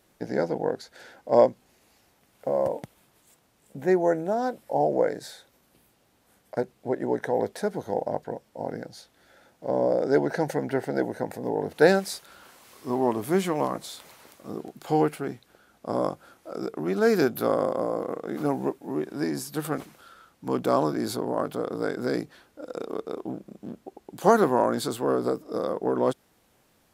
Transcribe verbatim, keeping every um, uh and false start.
the other works, uh, uh, they were not always a, what you would call a typical opera audience. Uh, they would come from different, they would come from the world of dance, the world of visual arts, uh, poetry, uh, related, uh, you know, re these different modalities of art. Uh, they, they uh, part of our audiences were that uh, were large.